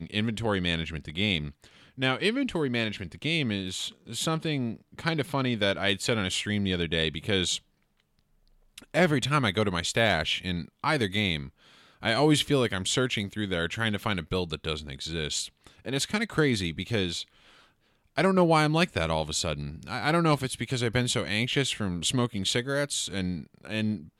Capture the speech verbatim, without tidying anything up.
inventory management the game. Now, inventory management the game is something kind of funny that I had said on a stream the other day, because every time I go to my stash in either game, I always feel like I'm searching through there trying to find a build that doesn't exist. And it's kind of crazy because I don't know why I'm like that all of a sudden. I, I don't know if it's because I've been so anxious from smoking cigarettes and and